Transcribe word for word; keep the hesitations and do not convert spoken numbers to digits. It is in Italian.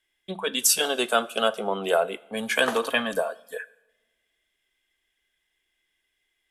cinque edizioni dei campionati mondiali, vincendo tre medaglie.